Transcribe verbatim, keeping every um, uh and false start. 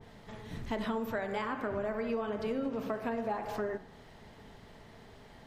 head home for a nap or whatever you want to do before coming back for